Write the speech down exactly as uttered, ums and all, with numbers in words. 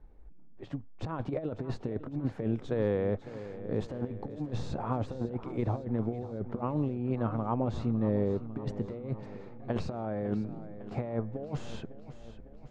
hvis du tager de allerbedste, Blumenfeldt øh, øh, stadigvæk Gomes har stadigvæk et højt niveau, øh, Brownlee, når han rammer sine øh, bedste dage, altså øh, kan vores